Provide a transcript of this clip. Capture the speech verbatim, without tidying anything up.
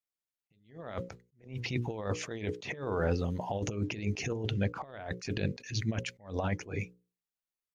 In Europe, many people are afraid of terrorism, although getting killed in a car accident is much more likely.